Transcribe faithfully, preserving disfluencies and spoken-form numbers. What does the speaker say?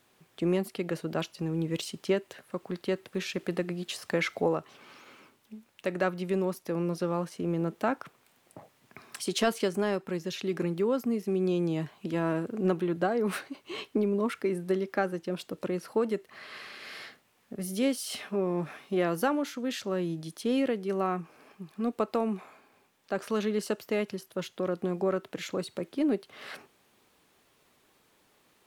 Тюменский государственный университет, факультет, высшая педагогическая школа. Тогда в девяностые он назывался именно так. Сейчас, я знаю, произошли грандиозные изменения. Я наблюдаю немножко издалека за тем, что происходит. Здесь я замуж вышла и детей родила. Но потом так сложились обстоятельства, что родной город пришлось покинуть.